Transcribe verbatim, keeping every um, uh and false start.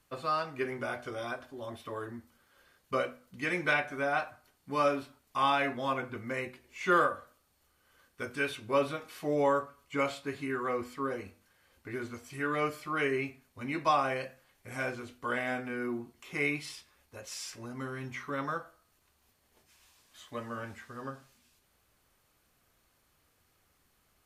on, getting back to that, long story, but getting back to that was I wanted to make sure that this wasn't for just the Hero three, because the Hero three, when you buy it, it has this brand new case that's slimmer and trimmer, slimmer and trimmer.